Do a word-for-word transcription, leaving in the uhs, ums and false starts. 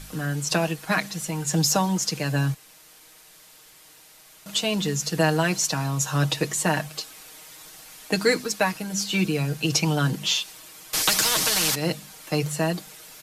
and started practicing some songs together. Changes to their lifestyles hard to accept. The group was back in the studio eating lunch. "I can't believe it," Faith said.